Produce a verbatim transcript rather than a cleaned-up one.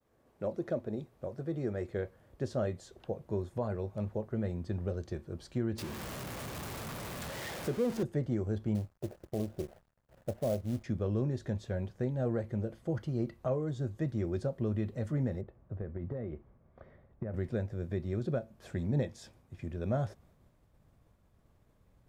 Not the company, not the video maker, decides what goes viral and what remains in relative obscurity. The growth of video has been explosive. As far as YouTube alone is concerned, they now reckon that forty-eight hours of video is uploaded every minute of every day. The average length of a video is about three minutes. If you do the math,